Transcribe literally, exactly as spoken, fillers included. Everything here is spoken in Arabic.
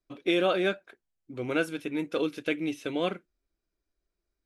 طب ايه رأيك بمناسبة ان انت قلت تجني الثمار،